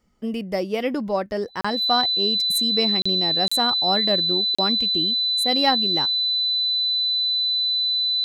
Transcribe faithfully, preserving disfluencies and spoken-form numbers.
ತಂದಿದ್ದ ಎರಡು bottle alpha eight ಸೀಬೇಹಣ್ಣಿನ ರಸ ಆರ್ಡರ್‌ದು ಕ್ವಾಂಟಿಟಿ ಸರಿಯಾಗಿಲ್ಲ.